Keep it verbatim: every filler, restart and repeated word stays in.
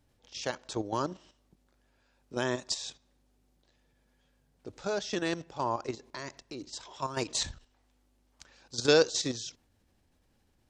chapter one, that the Persian Empire is at its height. Xerxes